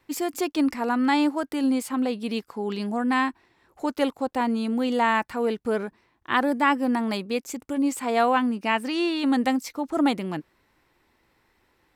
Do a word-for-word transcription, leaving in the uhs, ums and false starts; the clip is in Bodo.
बिसोर चेक इन खालामनाय ह'टेलनि सामलायगिरिखौ लिंहरना ह'टेल खथानि मैला थावेलफोर आरो दागो नांनाय बेडशीटफोरनि सायाव आंनि गाज्रि मोन्दांथिखौ फोरमायदोंमोन।